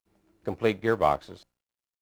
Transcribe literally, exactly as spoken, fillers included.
complete gearboxes.